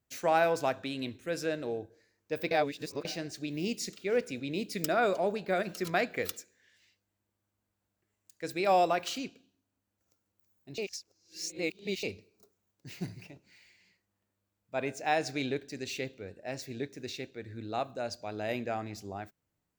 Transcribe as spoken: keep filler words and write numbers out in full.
trials like being in prison or difficult situations, we need security. We need to know, are we going to make it? Because we are like sheep. And sheep be shed. Okay. But it's as we look to the shepherd, as we look to the shepherd who loved us by laying down his life,